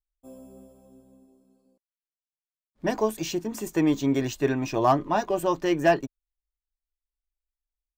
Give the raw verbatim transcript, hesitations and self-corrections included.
macOS işletim sistemi için geliştirilmiş olan Microsoft Excel